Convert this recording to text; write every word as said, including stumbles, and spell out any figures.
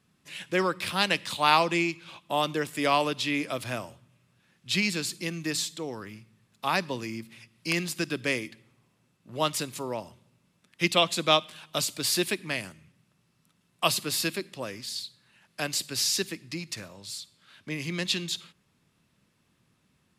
They were kind of cloudy on their theology of hell. Jesus, in this story, I believe, ends the debate once and for all. He talks about a specific man, a specific place, and specific details. I mean, he mentions